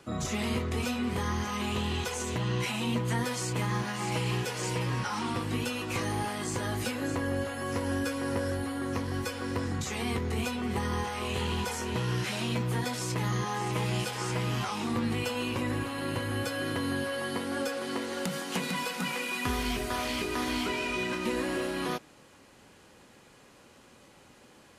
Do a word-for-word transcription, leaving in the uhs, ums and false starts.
Dripping lights paint the skies, all because of you. Dripping lights paint the skies, only you.